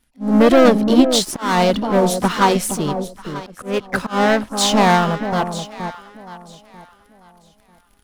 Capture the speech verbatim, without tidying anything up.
In the middle of each side rose the high seat, a great carved chair on a platform.